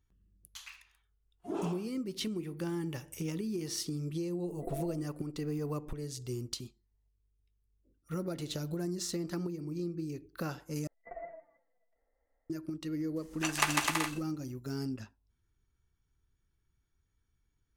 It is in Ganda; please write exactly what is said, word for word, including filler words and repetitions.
Muyimbi ki mu Uganda eyali yeesimbyewo okuvuganya ku ntebe y'obwa pulezidenti? Robert Kyagulanyi Ssentamu ye muyimbi yekka eya ku ntebe y'obwa pulezidenti bw'eggwanga Uganda.